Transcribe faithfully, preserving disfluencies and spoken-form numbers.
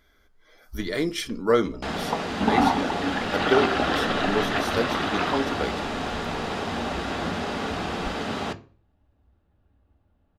The ancient Romans in Asia had built it and was extensively cultivated.